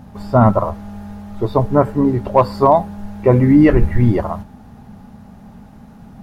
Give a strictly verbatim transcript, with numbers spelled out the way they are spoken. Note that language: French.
Cindre, soixante-neuf mille trois cents Caluire et Cuire.